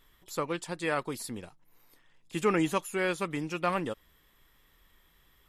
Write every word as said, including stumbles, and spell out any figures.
석을 차지하고 있습니다. 기존 의석수에서 민주당은